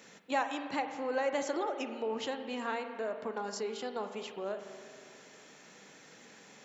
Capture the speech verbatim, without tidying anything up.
Yeah, impactful. Like there's a lot of emotion behind the pronunciation of each word.